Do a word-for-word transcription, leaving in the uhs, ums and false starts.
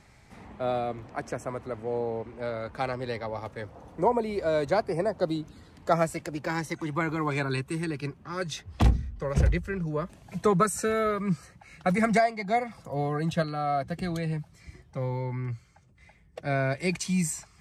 अच्छा सा मतलब वो आ, खाना मिलेगा वहाँ पे। नॉर्मली जाते हैं ना कभी कहाँ से कभी कहाँ से कुछ बर्गर वगैरह लेते हैं, लेकिन आज थोड़ा सा डिफरेंट हुआ। तो बस आ, अभी हम जाएंगे घर और इंशाल्लाह थके हुए हैं। तो आ, एक चीज़